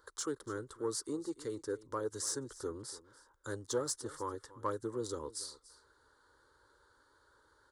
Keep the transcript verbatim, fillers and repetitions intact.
treatment was indicated by the symptoms and justified by the results.